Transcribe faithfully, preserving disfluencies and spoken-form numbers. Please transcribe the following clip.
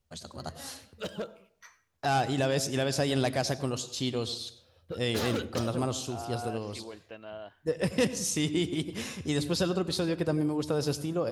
Esto como tal. Ah, y la ves, y la ves ahí en la casa con los chiros, eh, eh, con las manos sucias de los... Ah, sí, vuelta nada. De... sí, y después el otro episodio que también me gusta de ese estilo